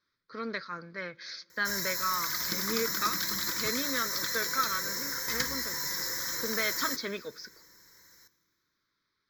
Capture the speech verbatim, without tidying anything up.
그런 데 가는데 '나는 내가 뱀일까? 뱀이면 어떨까?'라는 생각도 해본 적이 있었어. 근데 참 재미가 없을 거